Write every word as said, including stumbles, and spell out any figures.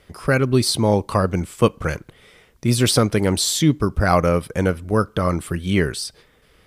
incredibly small carbon footprint. These are something I'm super proud of and have worked on for years.